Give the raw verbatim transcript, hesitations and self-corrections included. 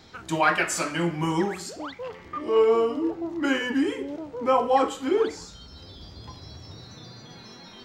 Do I get some new moves? Uh, maybe. Now watch this.